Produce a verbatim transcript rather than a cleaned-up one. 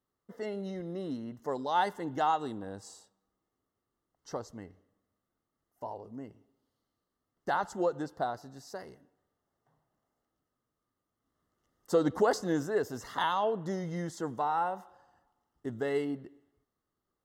everything you need for life and godliness, trust me, follow me. That's what this passage is saying. So the question is this, is how do you survive, evade,